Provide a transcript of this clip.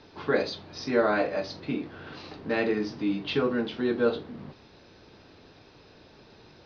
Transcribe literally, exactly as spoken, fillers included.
CRISP, C R I S P. That is the Children's Rehabilitation